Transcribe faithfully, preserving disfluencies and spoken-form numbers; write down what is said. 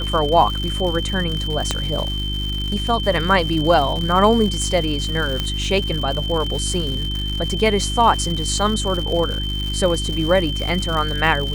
for a walk before returning to Lesser Hill. He felt that it might be well, not only to steady his nerves, shaken by the horrible scene, but to get his thoughts into some sort of order, so as to be ready to enter on the matter with